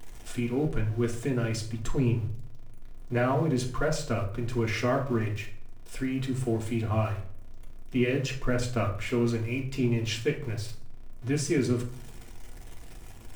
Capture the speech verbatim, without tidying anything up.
feet open with thin ice between. Now it is pressed up into a sharp ridge, three to four feet high. The edge pressed up shows an eighteen inch thickness. This is of